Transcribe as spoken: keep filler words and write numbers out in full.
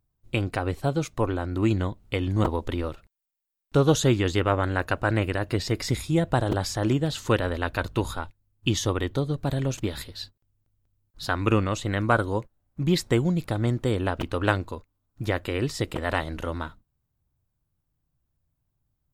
encabezados por Landuino, el nuevo prior. Todos ellos llevaban la capa negra que se exigía para las salidas fuera de la Cartuja y sobre todo para los viajes. San Bruno, sin embargo, viste únicamente el hábito blanco, ya que él se quedará en Roma.